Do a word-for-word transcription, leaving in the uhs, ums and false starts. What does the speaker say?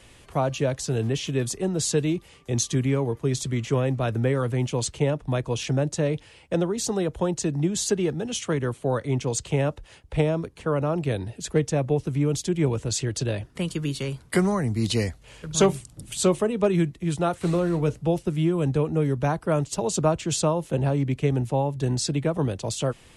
projects and initiatives in the city. In studio, we're pleased to be joined by the mayor of Angels Camp, Michael Chimenti, and the recently appointed new city administrator for Angels Camp, Pam Karanangan. It's great to have both of you in studio with us here today. Thank you, B J. Good morning, B J. Good morning. So, so for anybody who, who's not familiar with both of you and don't know your backgrounds, tell us about yourself and how you became involved in city government. I'll start.